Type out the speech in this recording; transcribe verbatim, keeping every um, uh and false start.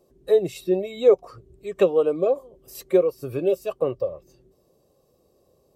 Annect-nni yakk i k-ḍelmeɣ, tekkreḍ tebniḍ tiqenṭert.